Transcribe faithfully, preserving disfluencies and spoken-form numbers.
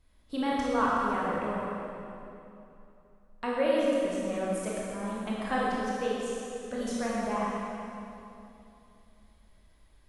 He meant to lock the outer door. I raised this nail and stick of mine and cut into his face, but he sprang back.